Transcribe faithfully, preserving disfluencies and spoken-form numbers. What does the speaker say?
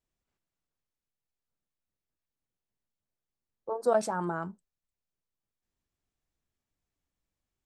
工作上吗？